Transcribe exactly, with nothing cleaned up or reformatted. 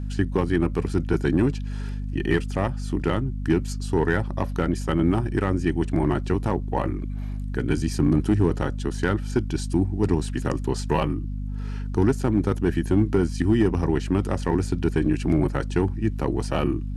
ሲጓዙ የነበሩ ስደተኞች የኤርትራ፣ ሱዳን፣ ግብጽ፣ ሶሪያ፣ አፍጋኒስታንና ኢራን ዜጎች መሆናቸው ታውቋል። ከነዚህ ስምንቱ ህይወታቸው ሲያልፍ ስድስቱ ወደ ሆስፒታል ተወስደዋል። ከሁለት ሳምንታት በፊትም በዚሁ የባህር ወሽመጥ አስራ ሁለት ስደተኞች መሞታቸው ይታወሳል።